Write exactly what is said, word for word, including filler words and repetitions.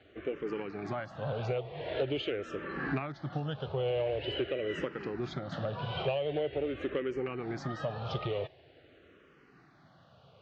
Toliko zadovoljan, zaista, oduševljen sam. Naročito publika koja je čestitala me, svaka čast, oduševljen sam. Hvala moje porodice koja me iznenadila, nisam ni sam očekivao.